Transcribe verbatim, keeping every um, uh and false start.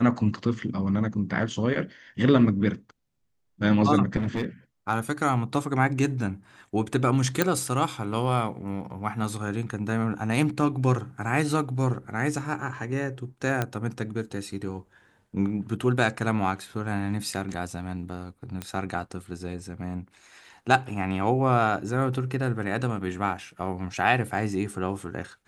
انا كنت طفل او ان انا كنت عيل صغير غير لما كبرت. فاهم قصدي انا اه، بتكلم في ايه؟ على فكرة أنا متفق معاك جدا. وبتبقى مشكلة الصراحة، اللي هو و- واحنا صغيرين كان دايما أنا إمتى أكبر، أنا عايز أكبر، أنا عايز أحقق حاجات وبتاع. طب أنت كبرت يا سيدي أهو، بتقول بقى كلام معاكس، بتقول أنا نفسي أرجع زمان بقى، كنت نفسي أرجع طفل زي زمان. لا يعني هو زي ما بتقول كده، البني آدم ما بيشبعش أو مش عارف عايز إيه في الأول وفي الآخر.